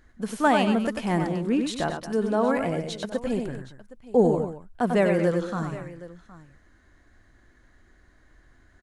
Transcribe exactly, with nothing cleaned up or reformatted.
The flame of the candle reached up to the lower edge of the paper, or a very little higher.